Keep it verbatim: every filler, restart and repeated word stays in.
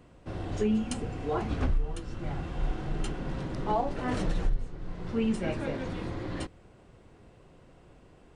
Please watch your step. All passengers, please exit.